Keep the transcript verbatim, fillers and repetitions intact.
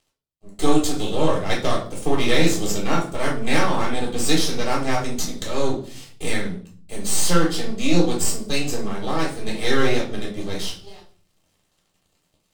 go to the Lord. I thought the forty days was enough, but I'm, now I'm in a position that I'm having to go and and search and deal with some things in my life in the area of manipulation.